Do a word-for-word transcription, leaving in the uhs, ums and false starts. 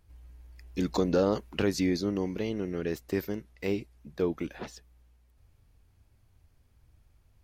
El condado recibe su nombre en honor a Stephen A. Douglas.